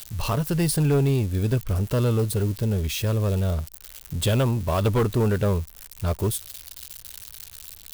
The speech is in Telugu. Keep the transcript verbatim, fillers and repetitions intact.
భారతదేశంలోని వివిధ ప్రాంతాలలో జరుగుతున్న విషయాల వలన జనం బాధపడుతూ ఉండటం నాకు